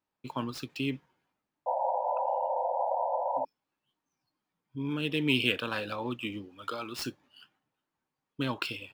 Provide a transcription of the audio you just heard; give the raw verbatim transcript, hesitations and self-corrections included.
มีความรู้สึกที่ ไม่ได้มีเหตุอะไร แล้วอยู่ ๆ มันก็รู้สึก ไม่โอเค